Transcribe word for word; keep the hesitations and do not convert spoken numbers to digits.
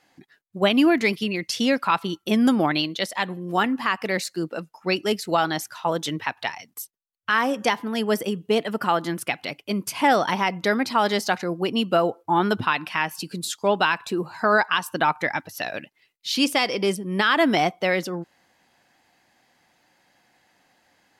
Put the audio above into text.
When you are drinking your tea or coffee in the morning, just add one packet or scoop of Great Lakes Wellness collagen peptides. I definitely was a bit of a collagen skeptic until I had dermatologist Doctor Whitney Bowe on the podcast. You can scroll back to her Ask the Doctor episode. She said it is not a myth. There is a